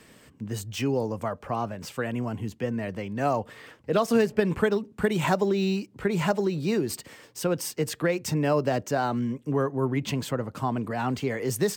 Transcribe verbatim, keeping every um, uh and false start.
this jewel of our province. For anyone who's been there, they know it also has been pretty pretty heavily pretty heavily used. So it's it's great to know that um, we're we're reaching sort of a common ground here. Is this